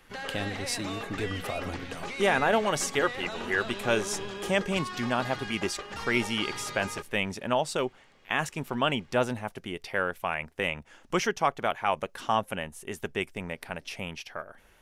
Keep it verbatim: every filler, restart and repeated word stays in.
Candidacy, you can give me five hundred dollars. Yeah, and I don't want to scare people here because campaigns do not have to be this crazy expensive things, and also asking for money doesn't have to be a terrifying thing. Bushra talked about how the confidence is the big thing that kind of changed her.